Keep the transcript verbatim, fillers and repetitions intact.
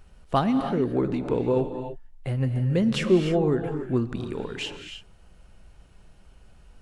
Find her, worthy Bobo, and an immense reward will be yours.